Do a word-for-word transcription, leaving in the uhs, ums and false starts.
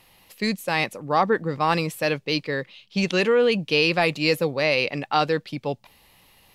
Food science, Robert Gravani said of Baker, he literally gave ideas away and other people